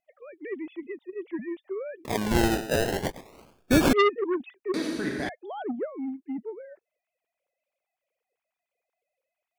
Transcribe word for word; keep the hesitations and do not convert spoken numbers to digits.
like maybe she gets introduced to it. That's amazing when she does. It's pretty packed. A lot of young people there.